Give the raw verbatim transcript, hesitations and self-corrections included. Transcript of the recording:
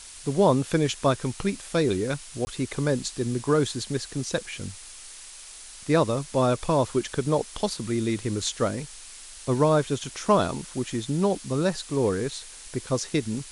The one finished by complete failure, what he commenced in the grossest misconception. The other, by a path which could not possibly lead him astray, arrived at a triumph which is not the less glorious because hidden